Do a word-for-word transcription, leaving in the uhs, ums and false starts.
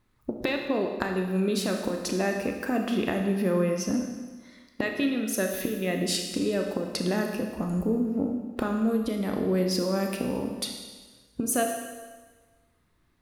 Upepo alivumisha koti lake kadri alivyoweza, lakini msafiri alishikilia koti lake kwa nguvu pamoja na uwezo wake wote. Msafiri